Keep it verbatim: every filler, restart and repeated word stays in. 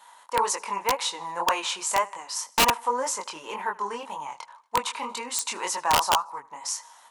There was a conviction in the way she said this, and a felicity in her believing it, which conduced to Isabel's awkwardness.